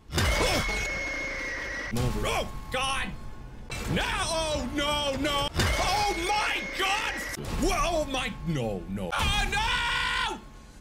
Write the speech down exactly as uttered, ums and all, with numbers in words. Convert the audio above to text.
Oh, God! No! Oh, no, no! Oh, my God! Whoa, oh, my... No, no. Oh, no!